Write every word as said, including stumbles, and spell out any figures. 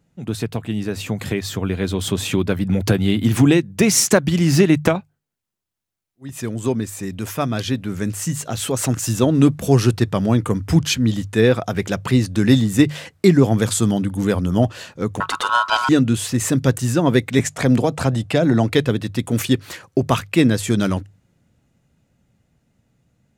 de cette organisation créée sur les réseaux sociaux, David Montagnier. Il voulait déstabiliser l'État ? Oui, ces onze hommes et ces deux femmes âgées de vingt-six à soixante-six ans ne projetaient pas moins qu'un putsch militaire avec la prise de l'Élysée et le renversement du gouvernement. Euh, compte tenu d'un de ses sympathisants avec l'extrême droite radicale, l'enquête avait été confiée au parquet national